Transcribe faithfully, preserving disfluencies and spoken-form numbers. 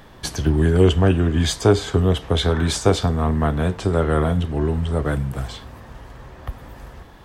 Els distribuïdors majoristes són especialistes en el maneig de grans volums de vendes.